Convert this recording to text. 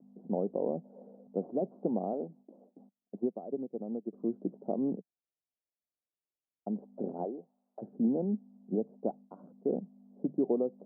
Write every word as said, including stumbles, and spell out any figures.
Neubauer, das letzte Mal, als wir beide miteinander gefrühstückt haben, an drei erschienen, jetzt der achte Südtiroler